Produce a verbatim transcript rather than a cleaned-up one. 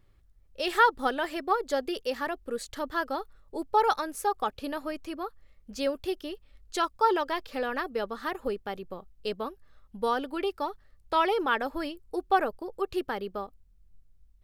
ଏହା ଭଲ ହେବ ଯଦି ଏହାର ପୃଷ୍ଠଭାଗ ଉପର ଅଂଶ କଠିନ ହୋଇଥିବ, ଯେଉଁଠିକି ଚକଲଗା ଖେଳଣା ବ୍ୟବହାର ହୋଇପାରିବ ଏବଂ ବଲ୍‌ଗୁଡ଼ିକ ତଳେ ମାଡ଼ ହୋଇ ଉପରକୁ ଉଠିପାରିବ ।